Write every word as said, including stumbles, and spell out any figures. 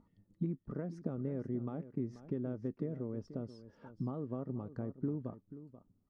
Li preskaŭ ne rimarkis, ke la vetero estas malvarma kaj pluva.